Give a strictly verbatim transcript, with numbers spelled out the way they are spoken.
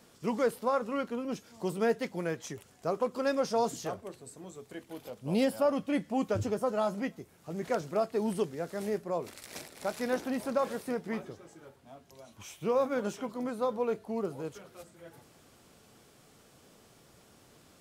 Drugo je stvar, drugo je kad uzmeš kozmetiku nečiju. Da li koliko nemaš osjećaja? Zapošto sam uzeo tri puta. Nije stvar u tri puta, ću ga sad razbiti. Ali mi kažeš, brate, uzobi, ja kažem nije problem. Kad ti nešto nisam dao kad si me pitao? Što be, znaš koliko me zabole kurac, dečko.